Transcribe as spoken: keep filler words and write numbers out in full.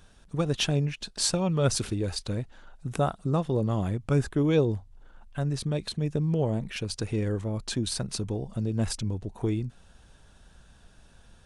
The weather changed so unmercifully yesterday that Lovell and I both grew ill, and this makes me the more anxious to hear of our too sensible and inestimable Queen.